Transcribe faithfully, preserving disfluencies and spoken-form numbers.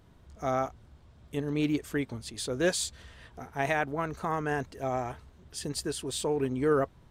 uh, intermediate frequency. So this, uh, I had one comment, uh, since this was sold in Europe,